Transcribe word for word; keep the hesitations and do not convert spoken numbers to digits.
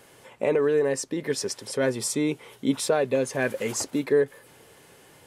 and a really nice speaker system. So as you see, each side does have a speaker